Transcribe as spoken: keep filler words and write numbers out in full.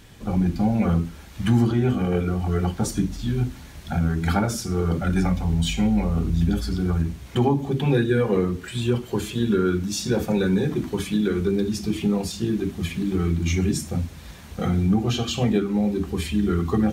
permettant euh, d'ouvrir euh, leur, leur perspective euh, grâce euh, à des interventions euh, diverses et variées. Nous recrutons d'ailleurs euh, plusieurs profils euh, d'ici la fin de l'année, des profils d'analystes financiers et des profils euh, de juristes. Euh, nous recherchons également des profils commerciaux